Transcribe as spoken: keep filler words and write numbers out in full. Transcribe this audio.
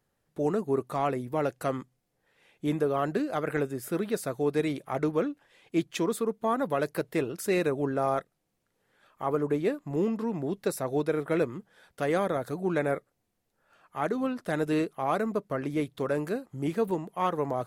போன ஒரு காலை வழக்கம். இந்த ஆண்டு அவர்களது சிறிய சகோதரி அடுவல் இச்சுறுசுறுப்பான வழக்கத்தில் சேர உள்ளார். அவளுடைய மூன்று மூத்த சகோதரர்களும் தயாராக உள்ளனர். அடுவல் தனது ஆரம்ப பள்ளியை தொடங்க மிகவும் ஆர்வமாக